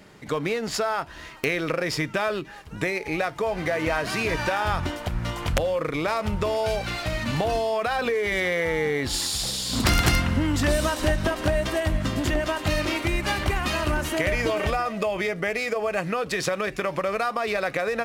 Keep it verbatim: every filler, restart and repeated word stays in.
Comienza el recital de La Conga y allí está Orlando Morales. Llévate tapete, llévate mi vida, que agarras. Querido Orlando, bienvenido, buenas noches a nuestro programa y a la cadena